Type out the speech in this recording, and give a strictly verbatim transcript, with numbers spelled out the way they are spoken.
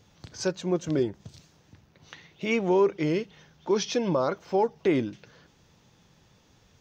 सचमुच में। He wore a question mark for tail.